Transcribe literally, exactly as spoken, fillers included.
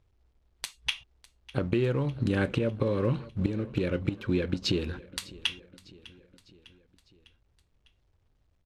Abiro nyaka ki aboro bino pyera abic wi abicel.